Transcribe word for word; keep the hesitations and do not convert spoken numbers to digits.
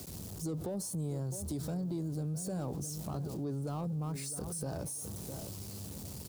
The Bosnians defended themselves but without much success.